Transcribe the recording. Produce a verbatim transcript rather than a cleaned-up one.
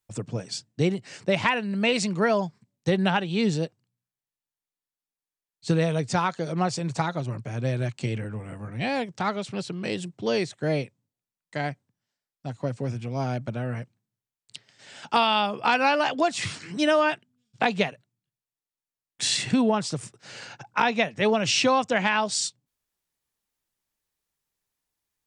of their place. They didn't, they had an amazing grill. They didn't know how to use it. So they had like tacos. I'm not saying the tacos weren't bad. They had that catered or whatever. Like, yeah, tacos from this amazing place. Great. Okay. Not quite fourth of July, but all right. Uh, and I like, which, you know what? I get it. Who wants to, f- I get it. They want to show off their house.